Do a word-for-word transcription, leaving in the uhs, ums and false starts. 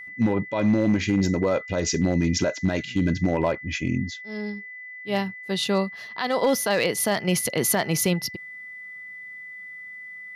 more by more machines in the workplace, it more means let's make humans more like machines. Mm, yeah, for sure. And also, it certainly it certainly seemed to be